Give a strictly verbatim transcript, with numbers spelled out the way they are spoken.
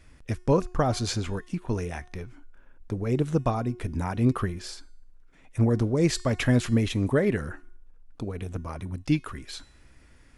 If both processes were equally active, the weight of the body could not increase, and were the waste by transformation greater, the weight of the body would decrease.